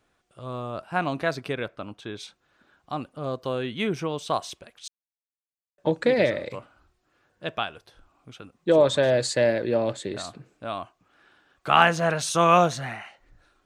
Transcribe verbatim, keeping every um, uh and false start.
uh, hän on käsikirjoittanut siis an, uh, toi Usual Suspects. Okei. Okay. Epäilyt. Se joo, se, se, joo, siis. Joo, joo. Kaiser Soze.